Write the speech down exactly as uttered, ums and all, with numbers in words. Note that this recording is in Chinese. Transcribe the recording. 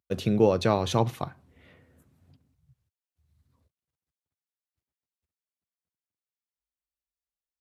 听过叫 Shopify。